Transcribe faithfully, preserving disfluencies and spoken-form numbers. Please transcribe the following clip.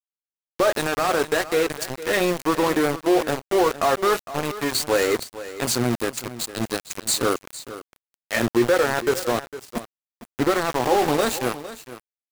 But in about a decade and some change, we're going to import our first twenty-two slaves and some indentured servants. And we better have this fun. We better have a whole militia